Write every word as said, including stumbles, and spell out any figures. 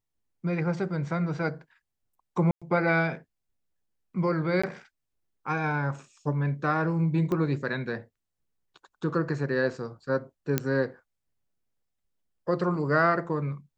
me dejaste pensando, o sea, como para volver a fomentar un vínculo diferente. Yo creo que sería eso, o sea, desde otro lugar, con